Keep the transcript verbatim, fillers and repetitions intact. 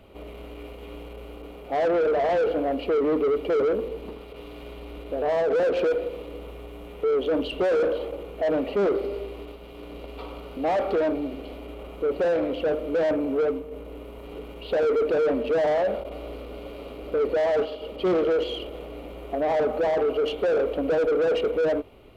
I realize, and I'm sure you do too, that our worship is in spirit and in truth, not in the things that men would say that they enjoy, because Jesus and our God is a spirit, and they that worship him